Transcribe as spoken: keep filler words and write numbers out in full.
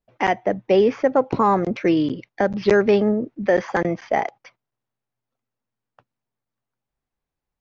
at the base of a palm tree, observing the sunset.